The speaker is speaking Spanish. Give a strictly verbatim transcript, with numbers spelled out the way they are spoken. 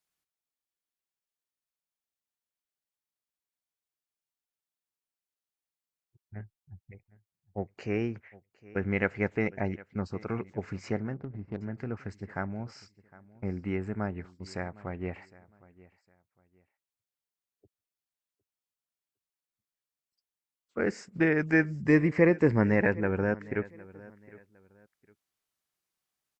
Ok, pues mira, fíjate, ahí- nosotros oficialmente, oficialmente lo festejamos el diez de mayo, o sea, fue ayer. Pues de, de, de diferentes maneras, la verdad, creo.